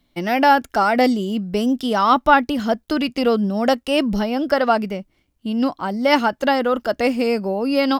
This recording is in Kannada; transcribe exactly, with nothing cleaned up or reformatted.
ಕೆನಡಾದ್ ಕಾಡಲ್ಲಿ ಬೆಂಕಿ ಆ ಪಾಟಿ ಹತ್ತುರಿತಿರೋದ್ ನೋಡಕ್ಕೇ ಭಯಂಕರವಾಗಿದೆ, ಇನ್ನು ಅಲ್ಲೇ ಹತ್ರ ಇರೋರ್ ಕತೆ ಹೇಗೋ ಏನೋ!